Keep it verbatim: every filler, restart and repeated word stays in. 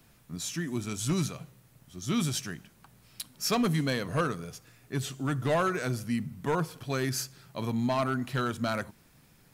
And the street was Azusa. It was Azusa Street. Some of you may have heard of this. It's regarded as the birthplace of the modern charismatic